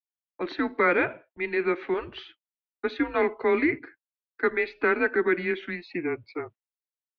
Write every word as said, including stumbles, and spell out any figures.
El seu pare, miner de fons, va ser un alcohòlic que més tard acabaria suïcidant-se.